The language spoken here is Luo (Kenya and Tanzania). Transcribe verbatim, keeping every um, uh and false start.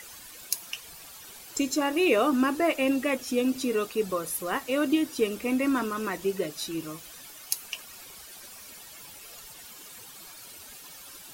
Tich ariyo, ma be en ga chieng' chiro Kiboswa, e odiechieng' kende ma mama dhiga chiro.